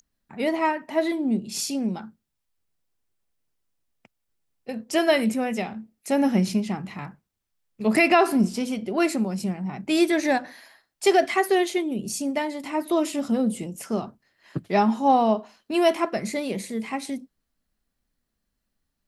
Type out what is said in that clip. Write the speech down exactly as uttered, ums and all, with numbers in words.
因为她她是女性嘛。呃，真的，你听我讲，真的很欣赏她。我可以告诉你这些为什么我欣赏她。第一就是这个，她虽然是女性，但是她做事很有决策。然后，因为她本身也是，她是